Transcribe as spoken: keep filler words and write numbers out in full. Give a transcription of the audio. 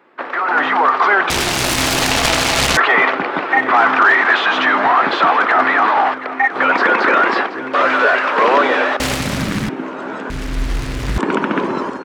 Gunner, you are cleared. Okay, five three, this is two one. Solid copy on all. Guns, guns, guns. Roger that. Rolling in.